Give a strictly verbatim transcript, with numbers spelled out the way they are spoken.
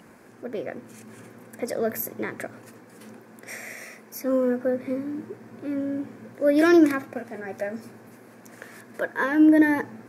would be good, because it looks natural. So I'm gonna put a pin in. Well, you don't even have to put a pin right there, but I'm gonna